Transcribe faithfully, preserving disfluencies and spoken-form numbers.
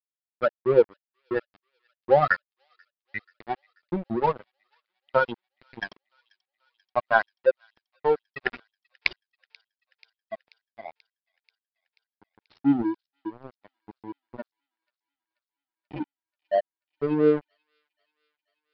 but good with water. Two water turning up back to the